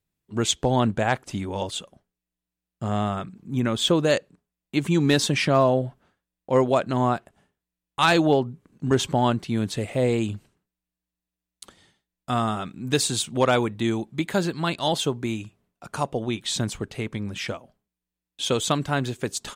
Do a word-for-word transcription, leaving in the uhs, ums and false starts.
respond back to you also. Um, you know, so that if you miss a show or whatnot, I will respond to you and say, hey, um, this is what I would do, because it might also be a couple weeks since we're taping the show. So sometimes if it's